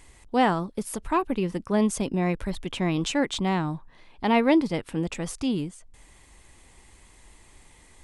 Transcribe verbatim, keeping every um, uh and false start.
Well, it's the property of the Glen Saint Mary Presbyterian Church now, and I rented it from the trustees.